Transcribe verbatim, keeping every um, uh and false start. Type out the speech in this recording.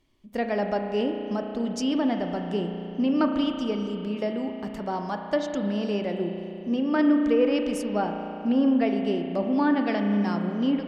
ಚಿತ್ರಗಳ ಬಗ್ಗೆ ಮತ್ತು ಜೀವನದ ಬಗ್ಗೆ ನಿಮ್ಮ ಪ್ರೀತಿಯಲ್ಲಿ ಬೀಳಲು ಅಥವಾ ಮತ್ತಷ್ಟು ಮೇಲೇರಲು ನಿಮ್ಮನ್ನು ಪ್ರೇರೇಪಿಸುವ ಮೀಮ್ಗಳಿಗೆ ಬಹುಮಾನಗಳನ್ನು ನಾವು ನೀಡುತ್ತೇವೆ.